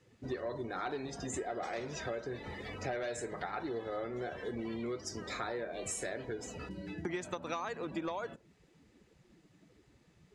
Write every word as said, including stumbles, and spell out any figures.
Die Originale nicht, die sie aber eigentlich heute teilweise im Radio hören, nur zum Teil als Samples. Du gehst dort rein und die Leute